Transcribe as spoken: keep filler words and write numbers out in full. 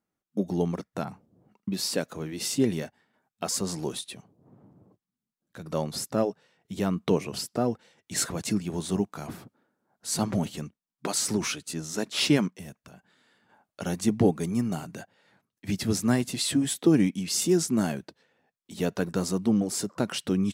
углом рта, без всякого веселья, а со злостью. Когда он встал, Ян тоже встал и схватил его за рукав. «Самохин, послушайте, зачем это? Ради бога, не надо. Ведь вы знаете всю историю, и все знают. Я тогда задумался так, что ни